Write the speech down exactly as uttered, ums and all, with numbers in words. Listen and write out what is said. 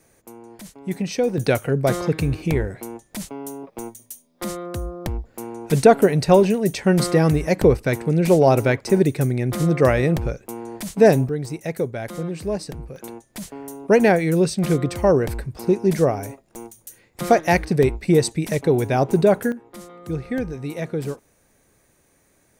You can show the ducker by clicking here. A ducker intelligently turns down the echo effect when there's a lot of activity coming in from the dry input, then brings the echo back when there's less input. Right now you're listening to a guitar riff completely dry. If I activate P S P Echo without the ducker, you'll hear that the echoes are